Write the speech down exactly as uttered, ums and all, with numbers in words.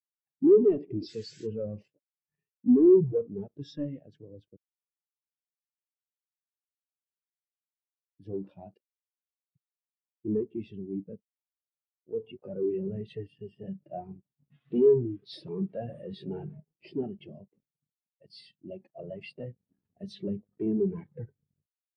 Movement consisted of knowing what not to say as well as what his own thought. You might use it a wee bit. What you've got to realise is, is that um, being Santa is not, it's not a job. It's like a lifestyle. It's like being an actor.